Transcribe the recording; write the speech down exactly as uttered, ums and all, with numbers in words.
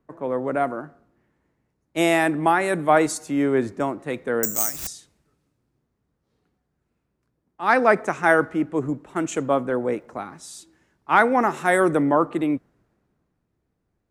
or whatever. And my advice to you is don't take their advice. I like to hire people who punch above their weight class. I want to hire the marketing